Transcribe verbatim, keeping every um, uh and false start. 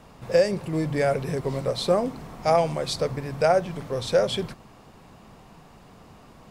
é incluído em área de recomendação, há uma estabilidade do processo.